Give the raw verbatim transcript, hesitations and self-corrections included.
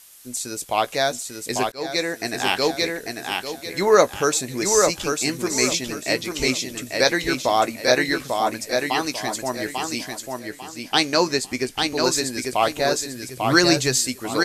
to this podcast to this is podcast, a go-getter and an go-getter and an action. You are a person who is seeking information and education to better your body, better your body, better finally transform your physique. I know this because I know this because podcast really just seek results.